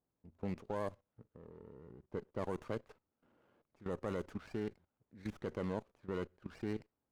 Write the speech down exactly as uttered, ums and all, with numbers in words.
Compte trois, euh, ta, ta retraite, tu vas pas la toucher jusqu'à ta mort, tu vas la toucher